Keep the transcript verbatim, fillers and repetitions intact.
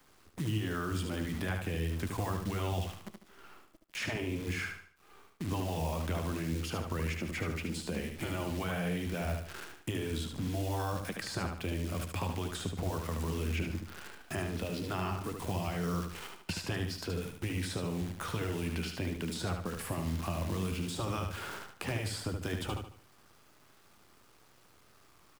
years, maybe decade, the court will change the law governing separation of church and state in a way that is more accepting of public support of religion and does not require states to be so clearly distinct and separate from uh, religion. So the case that they took